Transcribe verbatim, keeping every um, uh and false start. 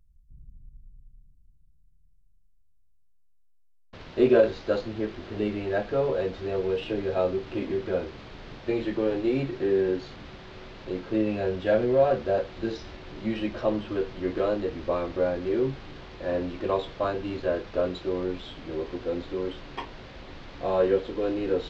Hey guys, it's Dustin here from Canadian Echo, and today I'm going to show you how to lubricate your gun. Things you're going to need is a cleaning and jamming rod. That this usually comes with your gun if you buy them brand new, and you can also find these at gun stores, your local gun stores. Uh, you're also going to need a